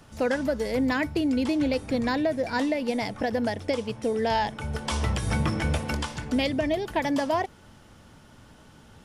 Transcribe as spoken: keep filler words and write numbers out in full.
தொடர்வது நாட்டின் நிதிநிலைக்கு நல்லது அல்ல என பிரதமர் தெரிவித்துள்ளார். மெல்பர்னில் கடந்த வாரம்